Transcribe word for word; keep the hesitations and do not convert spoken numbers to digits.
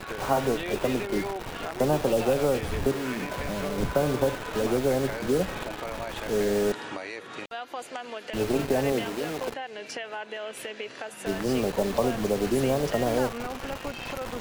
هقدر اكمل فيه. فانا في الاجازه كل السنه اللي فاتت في الاجازه يعني الكبيره نزلت يعني نزلت كان طالب مدربين يعني فانا ايه